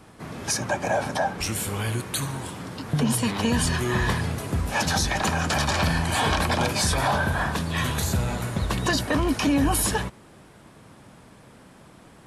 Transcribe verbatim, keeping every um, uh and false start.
Você tá grávida? Je ferai le tour. Tem certeza? Eu tenho certeza. Olha isso. Tô esperando criança.